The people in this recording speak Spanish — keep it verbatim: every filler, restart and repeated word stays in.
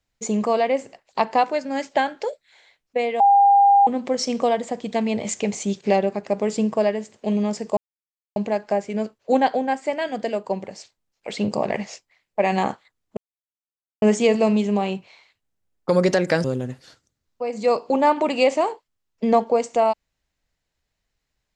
cinco dólares. Acá pues no es tanto, pero uno por cinco dólares aquí también. Es que sí, claro, que acá por cinco dólares uno no se com- compra casi, no, una, una cena no te lo compras por cinco dólares, para nada. No sé si es lo mismo ahí. ¿Cómo que te alcanza dólares? Pues yo, una hamburguesa no cuesta